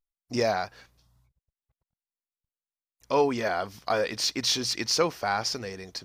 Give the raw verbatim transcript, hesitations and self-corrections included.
Yeah. Oh yeah. I've, I, it's it's just it's so fascinating to